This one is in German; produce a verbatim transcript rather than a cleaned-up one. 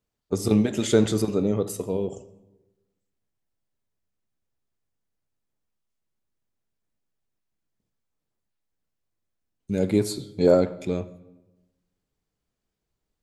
Also so ein mittelständisches Unternehmen hat es doch auch. Ja, geht's? Ja, klar.